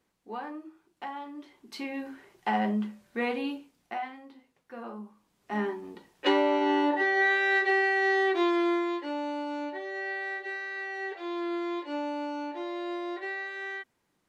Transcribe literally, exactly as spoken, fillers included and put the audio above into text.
One and two and ready and go and